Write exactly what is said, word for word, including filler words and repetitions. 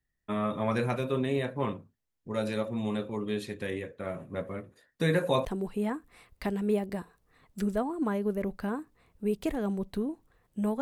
আহ, আমাদের হাতে তো নেই এখন, ওরা যেরকম মনে করবে সেটাই একটা ব্যাপার। তো এটা কত ta mũhĩa kana mĩanga. Thutha wa maĩ gũtherũka, wĩkĩraga mũtu na